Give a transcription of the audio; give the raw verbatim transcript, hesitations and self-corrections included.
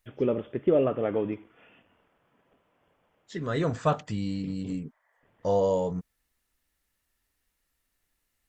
E quella prospettiva là te la godi. Sì, ma io infatti ho